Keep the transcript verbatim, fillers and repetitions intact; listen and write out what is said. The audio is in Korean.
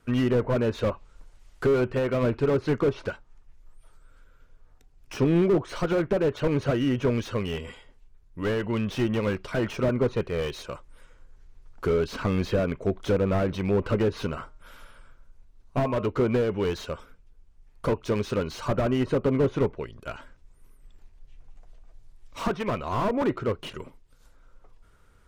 일에 관해서 그 대강을 들었을 것이다. 중국 사절단의 정사 이종성이 왜군 진영을 탈출한 것에 대해서 그 상세한 곡절은 알지 못하겠으나 아마도 그 내부에서 걱정스런 사단이 있었던 것으로 보인다. 하지만 아무리 그렇기로